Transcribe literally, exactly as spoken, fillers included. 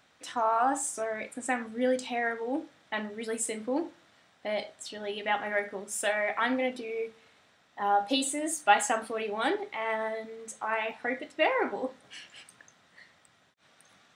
task, so it's going to sound really terrible and really simple, but it's really about my vocals. So I'm going to do uh, Pieces by Sum forty-one, and I hope it's bearable.